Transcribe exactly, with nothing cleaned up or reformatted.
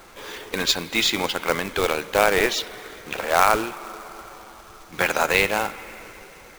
en el Santísimo Sacramento del altar es real, verdadera,